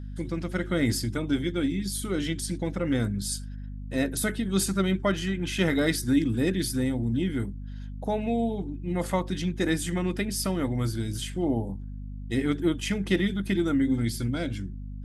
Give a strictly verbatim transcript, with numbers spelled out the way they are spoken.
com tanta frequência. Então, devido a isso, a gente se encontra menos. É, só que você também pode enxergar isso daí, ler isso daí em algum nível, como uma falta de interesse de manutenção em algumas vezes. Tipo, eu, eu tinha um querido, querido amigo no ensino médio.